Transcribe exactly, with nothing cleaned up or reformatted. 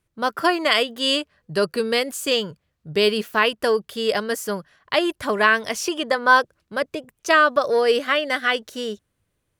ꯃꯈꯣꯏꯅ ꯑꯩꯒꯤ ꯗꯣꯀꯨꯃꯦꯟꯠꯁꯤꯡ ꯚꯦꯔꯤꯐꯥꯏ ꯇꯧꯈꯤ ꯑꯃꯁꯨꯡ ꯑꯩ ꯊꯧꯔꯥꯡ ꯑꯁꯤꯒꯤꯗꯃꯛ ꯃꯇꯤꯛ ꯆꯥꯕ ꯑꯣꯏ ꯍꯥꯏꯅ ꯍꯥꯏꯈꯤ꯫